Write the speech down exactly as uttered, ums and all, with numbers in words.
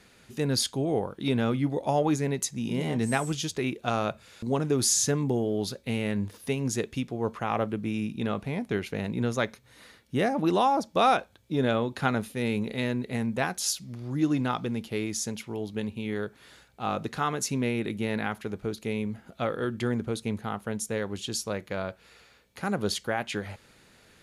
within a score. You know, you were always in it to the end. Yes. And that was just a uh, one of those symbols and things that people were proud of to be, you know, a Panthers fan. You know, it's like, yeah, we lost, but, you know, kind of thing. And and that's really not been the case since Rhule's been here. Uh, the comments he made, again, after the post-game, uh, or during the post-game conference there was just like a, kind of a scratch your head.